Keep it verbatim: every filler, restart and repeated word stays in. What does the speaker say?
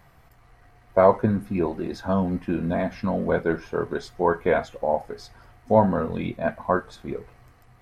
Falcon Field is home to National Weather Service Forecast Office, formerly at Hartsfield.